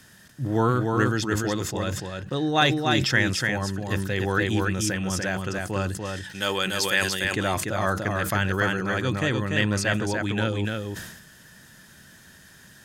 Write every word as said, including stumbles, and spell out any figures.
were, were rivers, rivers before, before the flood, but likely, likely transformed, transformed if they if were they even were the same ones after the flood. flood. Noah and his Noah family get off the ark and they find a river and they're like, okay, we're going to name this after what we know.